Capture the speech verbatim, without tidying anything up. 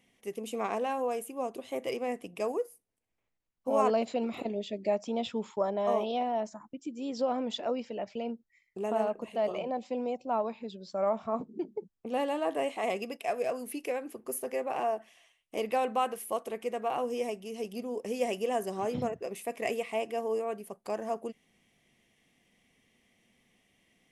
تمشي مع اهلها، هو هيسيبه وهتروح هي تقريبا هتتجوز. هو على والله فيلم حلو، شجعتيني اشوفه. انا اه هي صاحبتي دي ذوقها مش قوي في الافلام، لا لا لا ده فكنت حلو قوي. قلقانه الفيلم يطلع وحش بصراحه. لا لا لا ده هيعجبك قوي قوي. وفي كمان في القصه كده بقى، هيرجعوا لبعض في فتره كده بقى، وهي هيجي هيجيله هي هيجي لها زهايمر، تبقى مش فاكره اي حاجه، هو يقعد يفكرها كل